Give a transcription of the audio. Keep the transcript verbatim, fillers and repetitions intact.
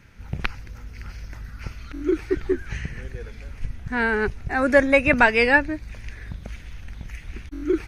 हाँ उधर लेके भागेगा फिर।